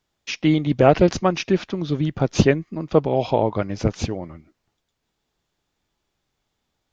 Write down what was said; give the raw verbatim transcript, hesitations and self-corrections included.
stehen die Bertelsmann Stiftung sowie Patienten- und Verbraucherorganisationen.